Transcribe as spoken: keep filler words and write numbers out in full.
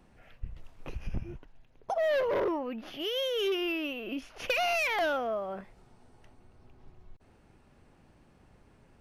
Oh, jeez, chill.